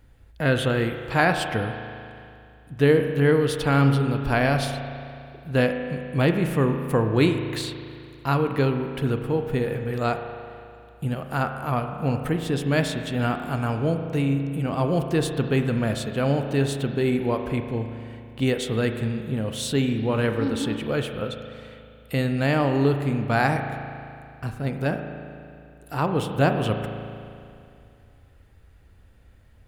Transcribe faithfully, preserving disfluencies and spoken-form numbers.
As a pastor, there there was times in the past that maybe for, for weeks I would go to the pulpit and be like, you know, I, I want to preach this message, and I and I want the you know I want this to be the message. I want this to be what people get, so they can you know see whatever the situation was. And now looking back, I think that I was that was a